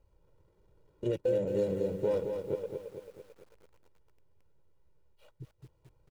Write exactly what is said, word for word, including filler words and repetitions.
Yeah, yeah, yeah, yeah. What?